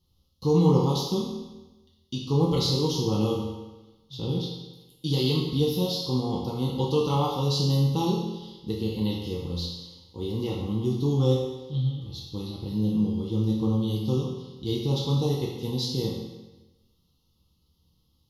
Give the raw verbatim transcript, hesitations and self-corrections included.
cómo lo gasto y cómo preservo su valor, ¿sabes? Y ahí empiezas como también otro trabajo de ese mental de que, en el que pues hoy en día con un youtuber uh-huh. pues puedes aprender un mogollón de economía y todo, y ahí te das cuenta de que tienes que